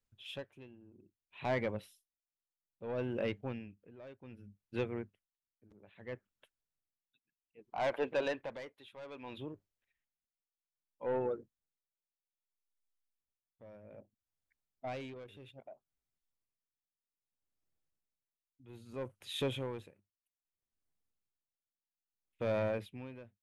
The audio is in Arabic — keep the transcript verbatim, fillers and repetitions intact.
شكل الحاجة بس. هو الايقون الايكونز صغرت، الحاجات كده. عارف انت اللي انت بعدت شوية بالمنظور. هو ده. ف... ايوه شاشة. بالظبط الشاشة وسعت. فاسمه ايه ده؟